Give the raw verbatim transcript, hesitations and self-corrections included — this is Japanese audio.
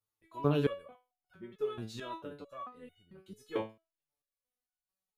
このラジオでは旅人の日常だったりとか、えー、日々の気づきを